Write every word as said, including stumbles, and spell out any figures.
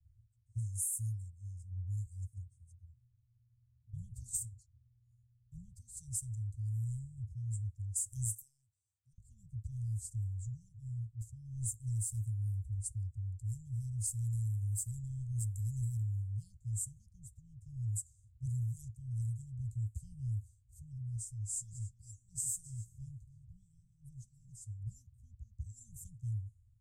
his sermon is the way I think he's been. And you touched on and you touched on something, Connor, and I want to close with this, is that looking at the playoff standings right now, the Phillies in the second wild card spot there. Again, you had San Diego. San Diego's again, you had Milwaukee. So you got those three teams that are right there that are going to be competing for the rest of the season. I don't necessarily think, I mean, the Giants might creep up, but I don't think they will.